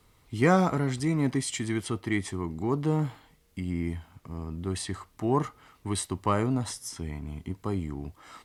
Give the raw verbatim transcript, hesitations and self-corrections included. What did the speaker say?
Я рождения тысяча девятьсот третьего года и э, до сих пор выступаю на сцене и пою.